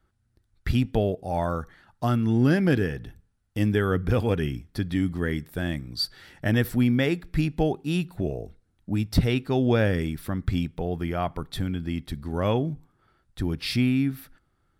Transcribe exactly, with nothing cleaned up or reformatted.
People are unlimited in their ability to do great things. And if we make people equal, we take away from people the opportunity to grow, to achieve,